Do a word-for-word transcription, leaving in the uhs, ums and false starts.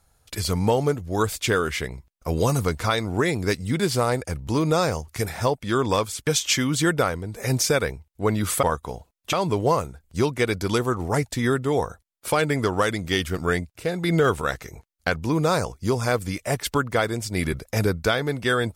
is a moment worth cherishing. A one-of-a-kind ring that you design at Blue Nile can help your love. Just choose your diamond and setting. When you sparkle, found the one, you'll get it delivered right to your door. Finding the right engagement ring can be nerve-wracking. At Blue Nile, you'll have the expert guidance needed and a diamond guarantee.